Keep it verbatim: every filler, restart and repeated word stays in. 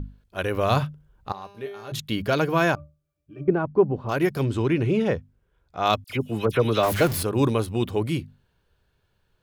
अरे वाह! आपने आज टीका लगवाया, लेकिन आपको बुखार या कमज़ोरी नहीं है। आपकी क़ुव्वत-ए-मुदाफ़अत ज़रूर मज़बूत होगी।